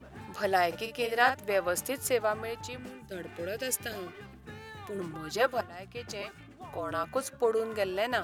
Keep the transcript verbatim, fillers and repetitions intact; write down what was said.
भलायकी केंद्रांत वेवस्थीत सेवा मेळची म्हूण धडपडत आसतां हांव, पूण म्हजे भलायकेचें कोणाकूच पडून गेल्लें ना.